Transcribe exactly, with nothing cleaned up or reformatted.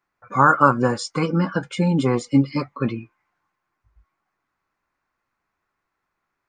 part of the Statement of Changes in Equity.